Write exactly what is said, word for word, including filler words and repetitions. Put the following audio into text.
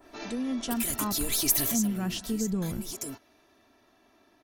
Do you jump up and rush to the door?